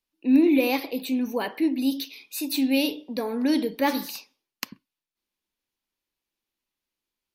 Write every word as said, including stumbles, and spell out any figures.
Muller est une voie publique située dans le de Paris.